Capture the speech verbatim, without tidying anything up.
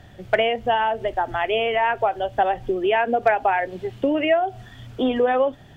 empresas, de camarera, cuando estaba estudiando para pagar mis estudios, y luego